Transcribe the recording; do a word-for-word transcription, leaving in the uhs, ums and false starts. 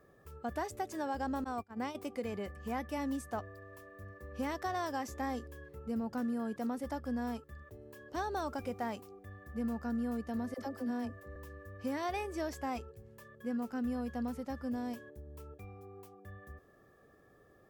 私たちのわがままを叶えてくれるヘアケアミスト。ヘアカラーがしたい、でも髪を傷ませたくない。パーマをかけたい、でも髪を傷ませたくない。ヘアアレンジをしたい、でも髪を傷ませたくない。